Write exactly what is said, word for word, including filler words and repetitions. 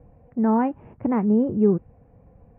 น้อยขณะนี้อยู่